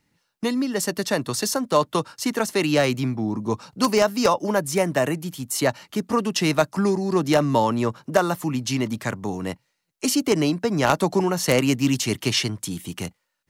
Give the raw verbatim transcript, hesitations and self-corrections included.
Nel millesettecentosessantotto si trasferì a Edimburgo, dove avviò un'azienda redditizia che produceva cloruro di ammonio dalla fuliggine di carbone e si tenne impegnato con una serie di ricerche scientifiche.